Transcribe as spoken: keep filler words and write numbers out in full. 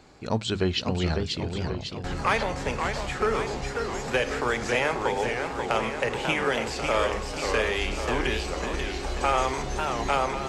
The observational, observational reality. reality. I don't think it's true that, for example, um, adherents of, say, Buddhism um, um,